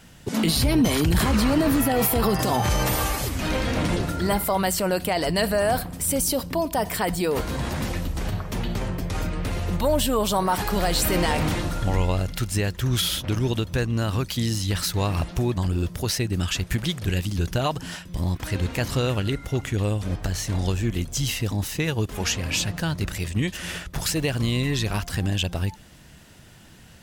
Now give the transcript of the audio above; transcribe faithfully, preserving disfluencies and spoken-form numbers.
Jamais une radio ne vous a offert autant. L'information locale à neuf heures, c'est sur Pontac Radio. Bonjour Jean-Marc Courage-Sénac. Bonjour à toutes et à tous. De lourdes peines requises hier soir à Pau dans le procès des marchés publics de la ville de Tarbes. Pendant près de quatre heures, les procureurs ont passé en revue les différents faits reprochés à chacun des prévenus. Pour ces derniers, Gérard Trémège apparaît